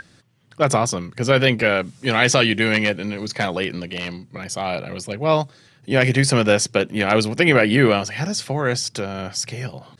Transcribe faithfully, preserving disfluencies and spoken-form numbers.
That's awesome, because I think uh, you know I saw you doing it, and it was kind of late in the game when I saw it. I was like, well, you know, I could do some of this, but you know, I was thinking about you. I was like, how does Forrest uh, scale?